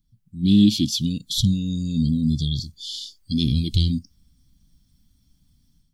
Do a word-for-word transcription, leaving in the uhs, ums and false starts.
Mais effectivement, sans, maintenant on est dans, on est, on est quand même